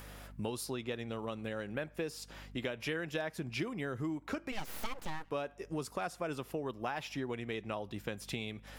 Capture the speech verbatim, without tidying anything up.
mostly getting the run there in Memphis. You got Jaren Jackson Junior, who could be a center, but was classified as a forward last year when he made an all-defense team.